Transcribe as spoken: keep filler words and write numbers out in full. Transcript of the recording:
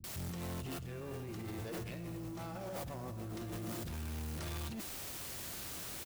She told me that in my heart